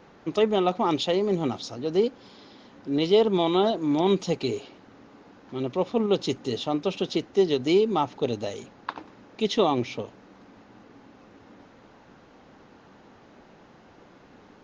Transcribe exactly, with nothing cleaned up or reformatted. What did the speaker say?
তাইবিন লাকুম আন শাইইন মিনহু নাফসা, যদি নিজের মনে মন থেকে মানে প্রফুল্ল চিত্তে সন্তুষ্ট চিত্তে যদি মাফ করে দেয় কিছু অংশ,